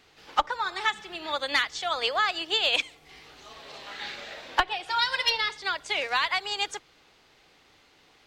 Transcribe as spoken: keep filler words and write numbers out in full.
Oh, come on, there has to be more than that, surely. Why are you here? Okay, so I want to be an astronaut too, right? I mean, it's a